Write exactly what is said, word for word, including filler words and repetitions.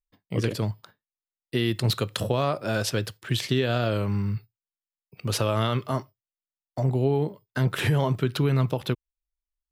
Exactement. Okay. Et ton scope trois, euh, ça va être plus lié à... Euh, bon, ça va, un, un, en gros, inclure un peu tout et n'importe quoi.